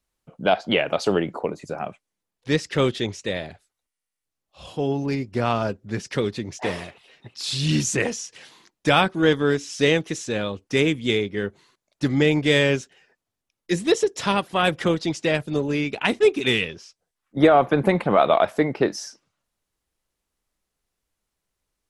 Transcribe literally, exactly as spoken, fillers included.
that's, yeah, that's a really good quality to have. This coaching staff, holy God, this coaching staff, Jesus, Doc Rivers, Sam Cassell, Dave Yeager, Dominguez. Is this a top five coaching staff in the league? I think it is. Yeah, I've been thinking about that. I think it's,